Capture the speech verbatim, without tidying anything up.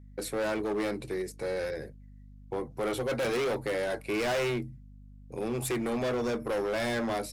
Eso es algo bien triste. Por, por eso que te digo que aquí hay un sinnúmero de problemas